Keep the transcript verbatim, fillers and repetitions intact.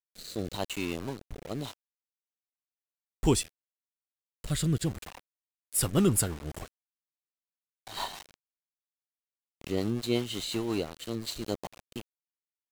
送他去孟国呢？不行，他生得这么早，怎么能再入轮回？唉，人间是休养生息的宝地，